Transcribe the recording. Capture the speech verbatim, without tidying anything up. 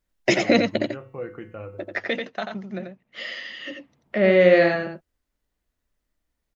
Não, o ruim já foi, coitado. Coitado, né? É,